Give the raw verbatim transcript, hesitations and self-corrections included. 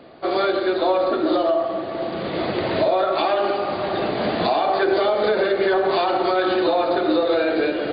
के दौर से गुजरा और आज आपके सामने है कि हम आजमाइश के दौर से गुजर रहे थे।